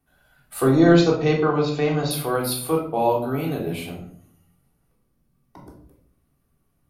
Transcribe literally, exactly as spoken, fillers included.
For years the paper was famous for its football green edition.